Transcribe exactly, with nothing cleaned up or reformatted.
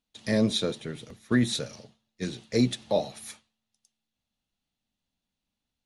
Ancestors of FreeCell is eight off.